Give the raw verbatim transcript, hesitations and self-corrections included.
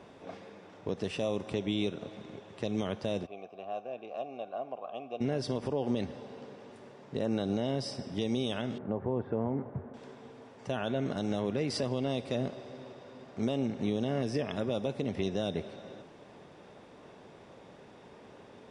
وتشاور كبير كالمعتاد في مثل هذا، لأن الأمر عند الناس مفروغ منه، لأن الناس جميعا نفوسهم تعلم أنه ليس هناك من ينازع أبا بكر في ذلك.